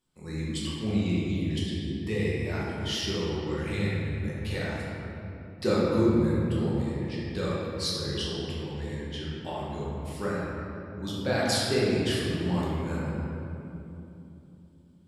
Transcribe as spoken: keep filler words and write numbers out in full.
Like, it was twenty-eight years to the day after the show where Hanneman met Catherine. Doug Goodman, tour manager Doug, Slayer's old tour manager, ongoing friend, was backstage for the monumental.